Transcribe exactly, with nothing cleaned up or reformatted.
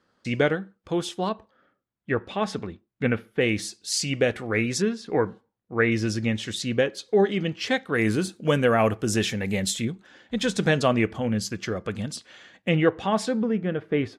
see better post-flop, you're possibly going to face c-bet raises or raises against your c-bets, or even check raises when they're out of position against you. It just depends on the opponents that you're up against. And you're possibly going to face